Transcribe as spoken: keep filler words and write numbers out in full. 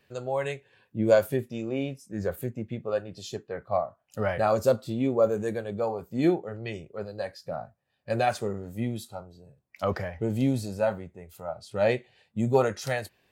in the morning, you have fifty leads. These are fifty people that need to ship their car. Right. Now it's up to you whether they're going to go with you or me or the next guy. And that's where reviews comes in. Okay. Reviews is everything for us, right? You go to trans